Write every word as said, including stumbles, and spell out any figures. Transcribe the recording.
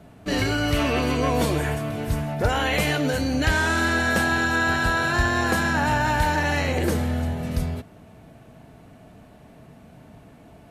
I am the